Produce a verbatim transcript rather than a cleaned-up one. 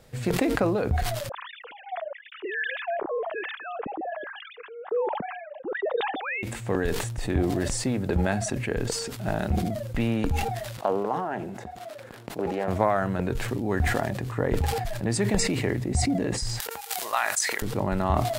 If you take a look, for it to receive the messages and be aligned with the environment that we're trying to create. And as you can see here, do you see this lights here going off?